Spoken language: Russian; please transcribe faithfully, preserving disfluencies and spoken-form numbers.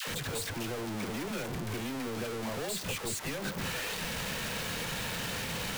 Как раз недавно Берлина, в Берлине ударил мороз, пошел снег.